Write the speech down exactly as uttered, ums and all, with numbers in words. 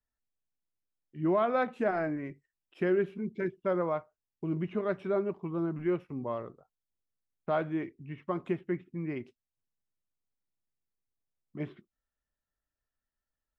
Yuvarlak yani. Çevresinin testleri var. Bunu birçok açıdan da kullanabiliyorsun bu arada. Sadece düşman kesmek için değil. Mes